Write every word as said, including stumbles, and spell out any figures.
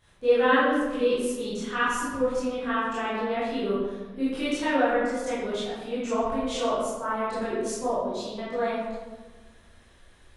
They ran with great speed, half supporting and half dragging our hero, who could, however, distinguish a few dropping shots fired about the spot which he had left.